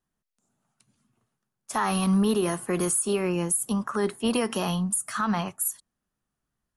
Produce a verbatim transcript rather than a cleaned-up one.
Tie-in media for this series include video games, comics,